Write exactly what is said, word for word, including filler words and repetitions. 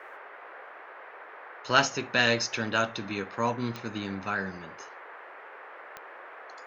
Plastic bags turned out to be a problem for the environment.